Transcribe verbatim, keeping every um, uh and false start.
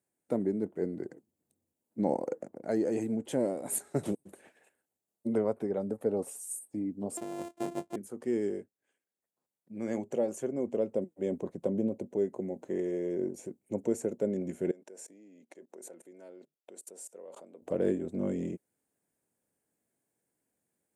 También depende. No, hay, hay, hay mucha un debate grande, pero sí, no sé. Pienso que neutral, ser neutral también, porque también no te puede como que, se- no puede ser tan indiferente así y que pues al final tú estás trabajando para ellos, ¿no? Y